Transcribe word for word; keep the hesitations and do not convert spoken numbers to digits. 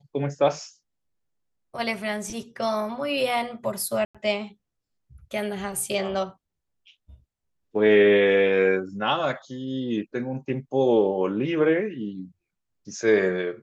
¿Cómo estás? Hola Francisco, muy bien, por suerte. ¿Qué andas Ah, haciendo? Pues nada, aquí tengo un tiempo libre y quise